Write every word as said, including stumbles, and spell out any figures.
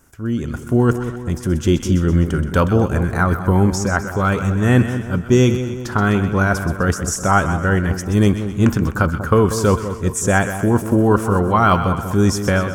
three in the fourth, thanks to a J T Realmuto double and an Alec Boehm sac fly, and then a big tying blast from Bryson Stott in the very next inning into McCovey Cove. So it sat four four for a while, but the Phillies failed